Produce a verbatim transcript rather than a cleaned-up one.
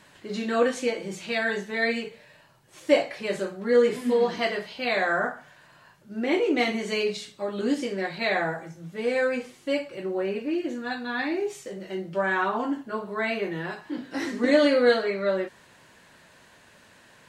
Did you notice he, his hair is very thick? He has a really full mm. head of hair. Many men his age are losing their hair. It's very thick and wavy. Isn't that nice? And, and brown. No gray in it. Really, really, really.